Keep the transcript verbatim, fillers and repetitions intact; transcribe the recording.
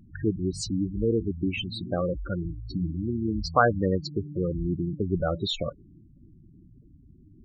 could receive notifications about upcoming team reunions five minutes before a meeting is about to start.